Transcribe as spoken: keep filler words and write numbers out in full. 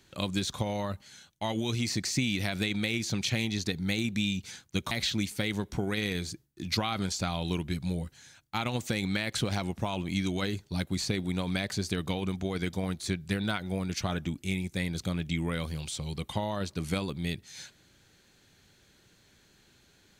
of this car, or will he succeed? Have they made some changes that maybe the actually favor Perez driving style a little bit more? I don't think Max will have a problem either way. Like we say, we know Max is their golden boy. They're going to, they're not going to try to do anything that's going to derail him. So the car's development,